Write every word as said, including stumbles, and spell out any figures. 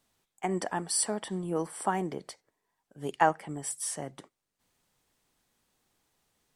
"And I'm certain you'll find it," the alchemist said.